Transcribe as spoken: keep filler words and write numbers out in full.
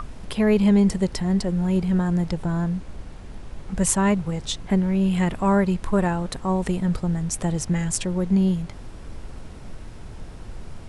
carried him into the tent and laid him on the divan, beside which Henry had already put out all the implements that his master would need.